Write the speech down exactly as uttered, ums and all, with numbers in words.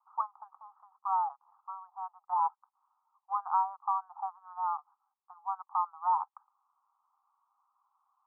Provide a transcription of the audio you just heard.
when temptation's bride is slowly handed back, one eye upon the heaven renounced, and one upon the rack.